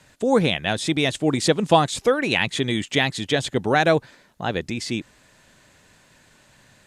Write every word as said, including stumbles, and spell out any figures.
Forehand, now C B S forty-seven, Fox thirty, Action News Jax's Jessica Barretto, live at D C